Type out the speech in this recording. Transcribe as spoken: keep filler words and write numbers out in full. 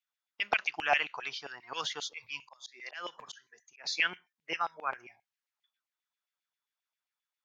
En particular, el Colegio de Negocios es bien considerado por su investigación de vanguardia.